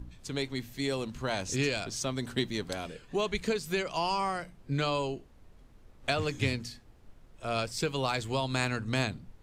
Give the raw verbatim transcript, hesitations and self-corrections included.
to make me feel impressed. Yeah. There's something creepy about it. Well, because there are no elegant, uh, civilized, well-mannered men.